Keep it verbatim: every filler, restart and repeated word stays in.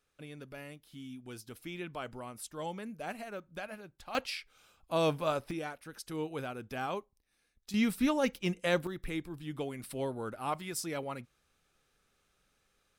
Money in the Bank, he was defeated by Braun Strowman. That had a that had a touch of uh, theatrics to it, without a doubt. Do you feel like in every pay-per-view going forward, obviously I want to